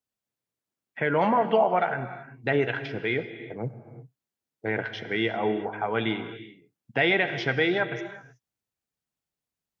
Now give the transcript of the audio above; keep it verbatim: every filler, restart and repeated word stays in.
حلو، هو الموضوع عبارة عن دايرة خشبية تمام، دايرة خشبية أو حوالي دايرة خشبية بس